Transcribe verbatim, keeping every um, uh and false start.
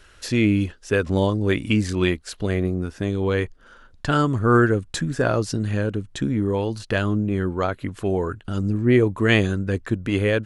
See, said Longley, easily explaining the thing away. Tom heard of two thousand head of two-year-olds down near Rocky Ford on the Rio Grande that could be had